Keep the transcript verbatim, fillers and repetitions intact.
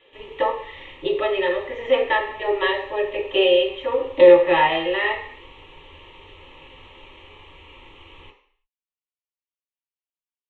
Y pues digamos que ese es el cambio más fuerte que he hecho en lo que va del año.